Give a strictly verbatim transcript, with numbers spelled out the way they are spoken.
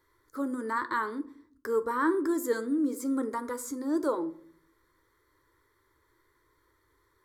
खौ नुना आं गोबां गोजों मिजिं मोनदांगासिनो दं।